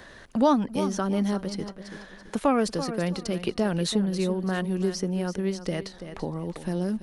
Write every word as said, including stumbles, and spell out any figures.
One is uninhabited. The foresters are going to take it down as soon as the old man who lives in the other is dead. Poor old fellow.